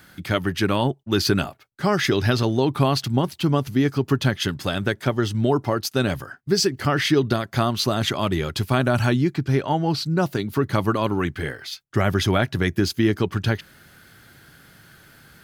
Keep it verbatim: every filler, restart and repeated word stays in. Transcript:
Coverage at all? Listen up. CarShield has a low-cost month-to-month vehicle protection plan that covers more parts than ever. Visit carshield.com slash audio to find out how you could pay almost nothing for covered auto repairs. Drivers who activate this vehicle protection...